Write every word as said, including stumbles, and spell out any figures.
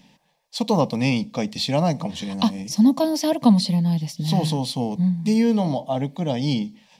外だと年いっかいって知らないかもしれない。あ、その可能性あるかもしれないですね。そうそうそう、うん、っていうのもあるくらい